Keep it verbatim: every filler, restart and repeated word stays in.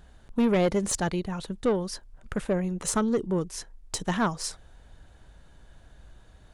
We read and studied out of doors, preferring the sunlit woods to the house.